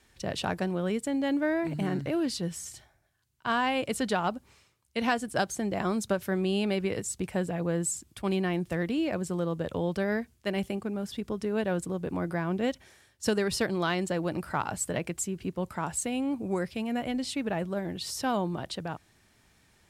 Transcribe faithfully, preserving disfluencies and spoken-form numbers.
at Shotgun Willie's in Denver. Mm-hmm. And it was just, I, it's a job. It has its ups and downs, but for me, maybe it's because I was twenty-nine, thirty. I was a little bit older than I think when most people do it. I was a little bit more grounded. So there were certain lines I wouldn't cross that I could see people crossing, working in that industry, but I learned so much about